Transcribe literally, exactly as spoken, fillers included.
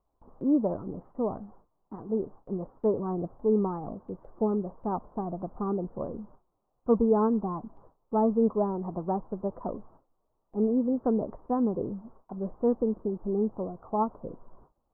either on the shore, at least in the straight line of three miles which formed the south side of the promontory, for beyond that, rising ground had the rest of the coast, and even from the extremity of the Serpentine Peninsula Claw Cape,